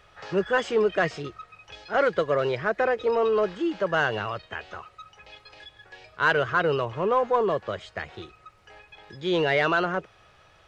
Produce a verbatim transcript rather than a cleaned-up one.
昔々あるところに働き者のじいとばあがおったと。ある春のほのぼのとした日、じいが山のは